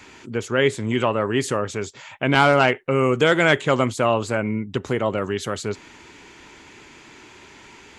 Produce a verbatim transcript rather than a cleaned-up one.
this race and use all their resources. And now they're like, oh, they're going to kill themselves and deplete all their resources.